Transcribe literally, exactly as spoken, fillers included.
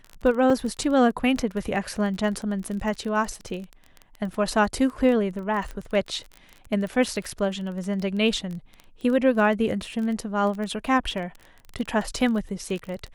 But Rose was too well acquainted with the excellent gentleman's impetuosity, and foresaw too clearly the wrath with which, in the first explosion of his indignation, he would regard the instrument of Oliver's recapture, to trust him with his secret,